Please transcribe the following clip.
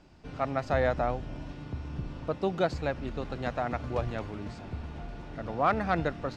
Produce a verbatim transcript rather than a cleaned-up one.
Karena saya tahu petugas lab itu ternyata anak buahnya Bu Lisa. Dan one hundred percent